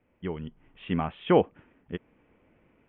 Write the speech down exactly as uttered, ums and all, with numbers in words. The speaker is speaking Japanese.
ようにしましょう。